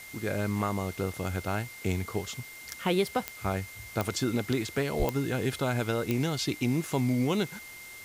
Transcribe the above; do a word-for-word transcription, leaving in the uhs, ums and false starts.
Jeg er meget, meget glad for at have dig, Ane Cortzen. Hej Jesper. Hej. Der for tiden er blæst bagover, ved jeg, efter at have været inde og se inden for murene